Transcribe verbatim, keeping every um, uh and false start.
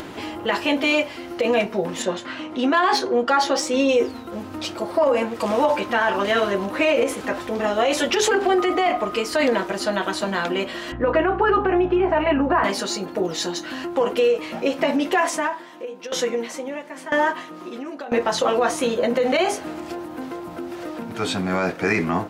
la gente tenga impulsos. Y más un caso así, un chico joven como vos que está rodeado de mujeres, está acostumbrado a eso. Yo eso lo puedo entender porque soy una persona razonable. Lo que no puedo permitir es darle lugar a esos impulsos, porque esta es mi casa, yo soy una señora casada y nunca me pasó algo así, ¿entendés? Entonces me va a despedir, ¿no?